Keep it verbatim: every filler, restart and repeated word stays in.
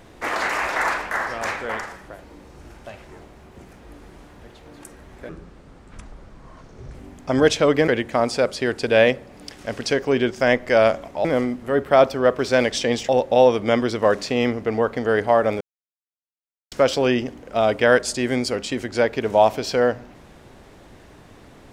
Well, great. Right. Thank you. Okay. I'm Rich Hogan, Created Concepts here today, and particularly to thank uh, all. I'm very proud to represent Exchange, all, all of the members of our team who've been working very hard on this, especially uh, Garrett Stevens, our Chief Executive Officer,